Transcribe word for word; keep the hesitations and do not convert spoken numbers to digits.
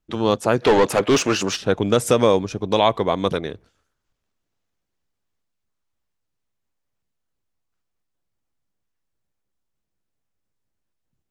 انتوا ما اتصاحبتوا ما اتصاحبتوش، مش مش هيكون ده السبب او مش هيكون ده العقب عامة يعني.